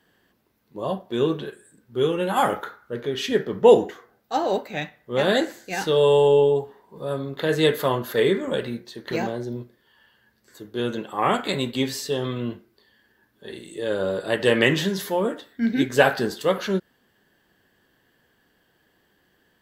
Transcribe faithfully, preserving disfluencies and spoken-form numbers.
Well, build build an ark, like a ship, a boat. Oh, okay. Right? Yeah. yeah. So, because um, he had found favor, right? He commands yeah. him to build an ark, and he gives him uh, dimensions for it, mm-hmm. exact instructions.